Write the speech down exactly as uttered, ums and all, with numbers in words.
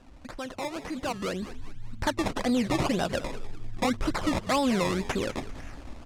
went over to Dublin, published an edition of it, and put his own name to it.